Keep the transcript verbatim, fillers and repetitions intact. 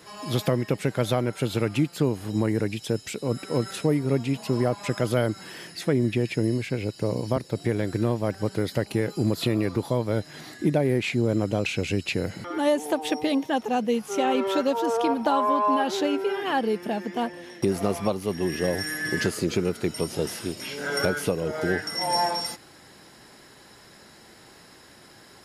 Zostało mi to przekazane przez rodziców, moi rodzice od, od swoich rodziców, ja przekazałem swoim dzieciom i myślę, że to warto pielęgnować, bo to jest takie umocnienie duchowe i daje siłę na dalsze życie. No jest to przepiękna tradycja i przede wszystkim dowód naszej wiary, prawda? Jest nas bardzo dużo, uczestniczymy w tej procesji, jak co roku.